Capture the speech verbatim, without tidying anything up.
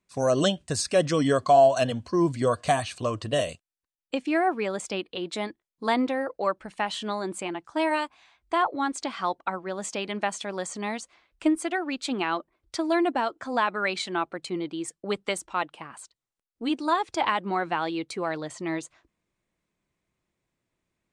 for a link to schedule your call and improve your cash flow today. If you're a real estate agent, lender, or professional in Santa Clara that wants to help our real estate investor listeners, consider reaching out to learn about collaboration opportunities with this podcast. We'd love to add more value to our listeners